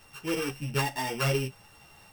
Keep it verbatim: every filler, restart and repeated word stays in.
Twitter if you don't already.